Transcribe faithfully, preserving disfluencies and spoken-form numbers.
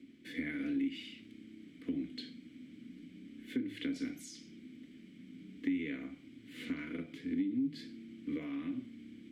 Gefährlich. Punkt. Fünfter Satz. Der Fahrtwind war